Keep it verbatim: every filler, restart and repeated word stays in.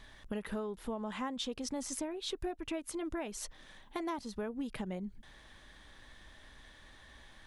When a cold, formal handshake is necessary, she perpetrates an embrace, and that is where we come in.